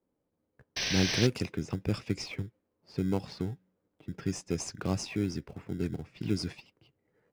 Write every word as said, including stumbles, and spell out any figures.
Malgré quelques imperfections, ce morceau, d'une tristesse gracieuse et profondément philosophique